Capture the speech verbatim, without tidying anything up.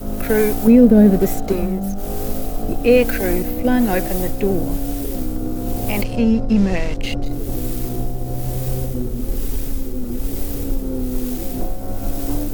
crew wheeled over the stairs. The air crew flung open the door, and he emerged.